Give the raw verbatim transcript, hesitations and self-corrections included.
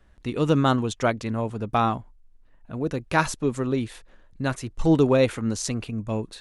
The other man was dragged in over the bow, and with a gasp of relief, Natty pulled away from the sinking boat.